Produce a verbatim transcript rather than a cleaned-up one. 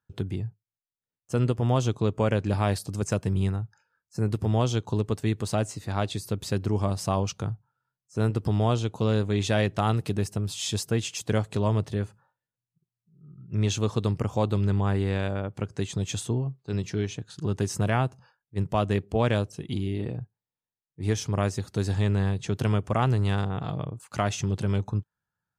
тобі. Це не допоможе, коли поряд лягає сто двадцята міна. Це не допоможе, коли по твоїй посадці фігачить сто п'ятдесят друга саушка. Це не допоможе, коли виїжджає танки десь там з шести чи чотирьох кілометрів. Між виходом-приходом немає практично часу. Ти не чуєш, як летить снаряд. Він падає поряд і в гіршому разі хтось гине чи отримає поранення, а в кращому отримає контузію.